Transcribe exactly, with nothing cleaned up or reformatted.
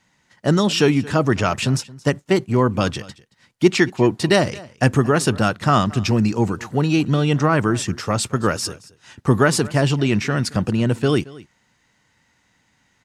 And they'll show you coverage options that fit your budget. Get your quote today at Progressive dot com to join the over twenty-eight million drivers who trust Progressive. Progressive Casualty Insurance Company and Affiliate.